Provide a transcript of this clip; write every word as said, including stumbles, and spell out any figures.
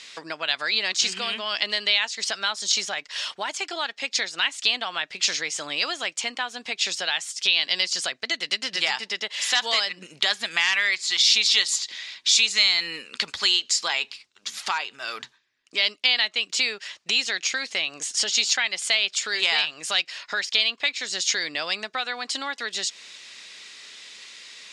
or no, whatever, you know, and she's mm-hmm. going, going, and then they ask her something else, and she's like, well, I take a lot of pictures, and I scanned all my pictures recently. It was like ten thousand pictures that I scanned, and it's just like, yeah. stuff well, that doesn't matter. It's just, she's just, she's in complete, like, fight mode. Yeah, and, and I think, too, these are true things. So she's trying to say true yeah. things. Like, her scanning pictures is true. Knowing the brother went to Northridge is